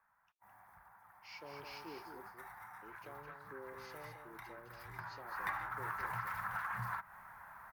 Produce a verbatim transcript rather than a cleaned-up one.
烧柿子为樟科山胡椒属下的一个种。